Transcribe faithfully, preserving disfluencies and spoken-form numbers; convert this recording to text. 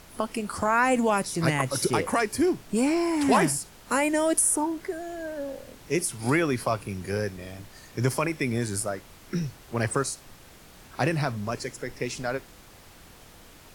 fucking cried watching that I, shit. I cried too. Yeah. Twice. I know, it's so good. It's really fucking good, man. And the funny thing is, is like, when I first, I didn't have much expectation out of it.